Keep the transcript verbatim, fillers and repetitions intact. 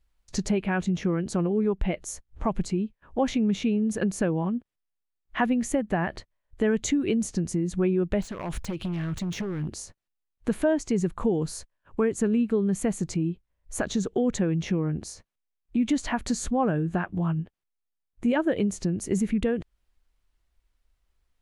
to take out insurance on all your pets, property, washing machines, and so on. Having said that, there are two instances where you are better off taking out insurance. The first is, of course, where it's a legal necessity, such as auto insurance. You just have to swallow that one. The other instance is if you don't